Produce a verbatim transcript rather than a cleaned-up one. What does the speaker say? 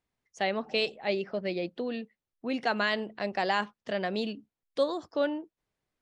Sabemos que hay hijos de Yaitul, Wilcaman, Ancalaf, Tranamil, todos con